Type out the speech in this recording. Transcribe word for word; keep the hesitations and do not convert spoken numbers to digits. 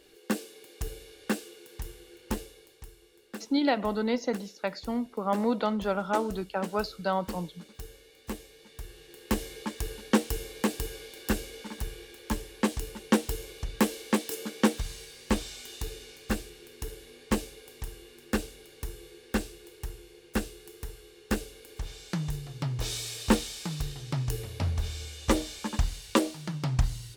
Snil abandonnait cette distraction pour un mot d'Enjolras ou de Carbois soudain entendu.